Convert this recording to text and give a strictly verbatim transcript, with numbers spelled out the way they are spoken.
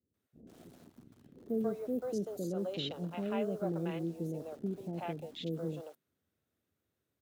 For your first installation, I highly recommend using a prepackaged version of